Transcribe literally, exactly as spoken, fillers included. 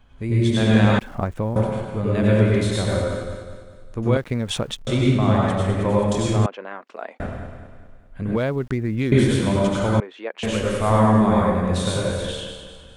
These, no doubt, I thought, will never be discovered. The working of such deep mines would involve too large an outlay. And where would be the use as long as coal is yet spread far and wide in this earth?